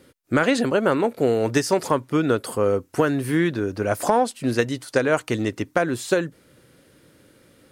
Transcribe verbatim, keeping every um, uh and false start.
Marie, j'aimerais maintenant qu'on décentre un peu notre point de vue de, de la France. Tu nous as dit tout à l'heure qu'elle n'était pas le seul